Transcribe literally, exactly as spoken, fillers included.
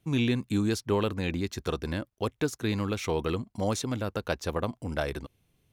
Million US dollar നേടിയ ചിത്രത്തിന് ഒറ്റ സ്ക്രീനുള്ള ഷോകളും മോശമല്ലാത്ത കച്ചവടം ഉണ്ടായിരുന്നു.